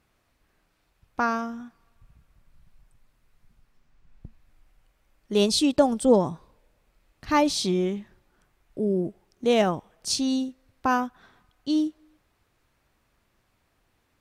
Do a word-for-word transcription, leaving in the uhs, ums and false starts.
八，连续动作，开始，五、六、七、八，一。